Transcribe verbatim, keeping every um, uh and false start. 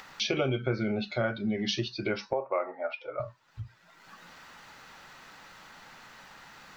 schillernde Persönlichkeit in der Geschichte der Sportwagenhersteller.